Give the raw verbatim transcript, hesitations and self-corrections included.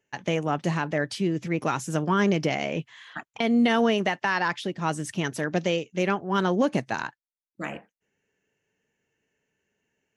they love to have their two, three glasses of wine a day, and knowing that that actually causes cancer, but they, they don't want to look at that. Right.